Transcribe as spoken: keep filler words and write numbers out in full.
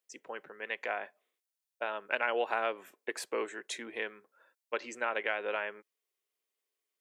point per minute guy. Um, and I will have exposure to him, but he's not a guy that I'm